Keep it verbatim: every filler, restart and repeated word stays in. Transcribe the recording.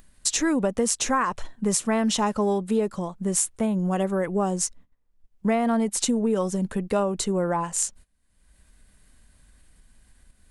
It's true, but this trap, this ramshackle old vehicle, this thing, whatever it was, ran on its two wheels and could go to Arras.